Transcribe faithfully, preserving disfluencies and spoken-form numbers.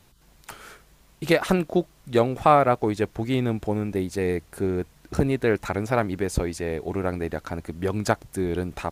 이게 한국 영화라고 이제 보기는 보는데 이제 그 흔히들 다른 사람 입에서 이제 오르락내리락하는 그 명작들은 다